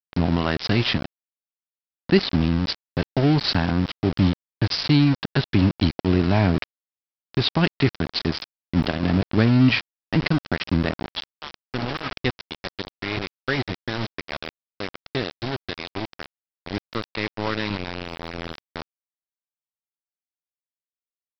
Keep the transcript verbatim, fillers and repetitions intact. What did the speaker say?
normalization. This means that all sounds will be perceived as being equally loud, despite differences in dynamic range and compression levels. The modern hippie has been creating crazy sounds together, like kids in the city of Uber, and for skateboarding and